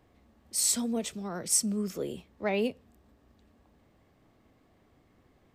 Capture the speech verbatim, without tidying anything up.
so much more smoothly, right?